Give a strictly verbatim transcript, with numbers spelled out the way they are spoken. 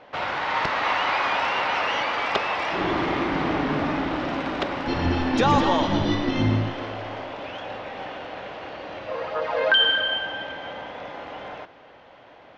Double.